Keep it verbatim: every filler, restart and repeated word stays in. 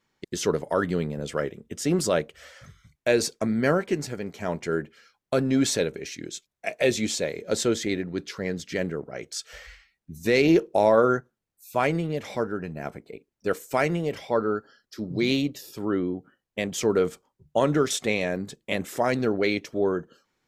is sort of arguing in his writing. It seems like as Americans have encountered a new set of issues, as you say, associated with transgender rights, they are finding it harder to navigate. They're finding it harder to wade through and sort of understand and find their way toward